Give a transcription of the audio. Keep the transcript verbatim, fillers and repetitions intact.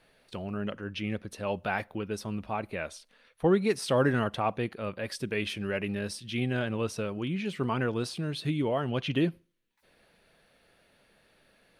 Stoner and Doctor Gina Patel back with us on the podcast. Before we get started on our topic of extubation readiness, Gina and Alyssa, will you just remind our listeners who you are and what you do?